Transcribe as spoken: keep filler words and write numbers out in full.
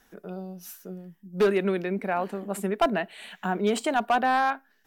byl jednou jeden král, to vlastně vypadne. A mě ještě napadá,